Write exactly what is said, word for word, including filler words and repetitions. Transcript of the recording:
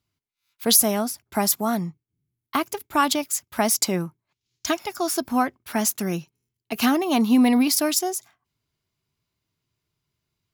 For sales, press one. Active projects, press two. Technical support, press three. Accounting and human resources,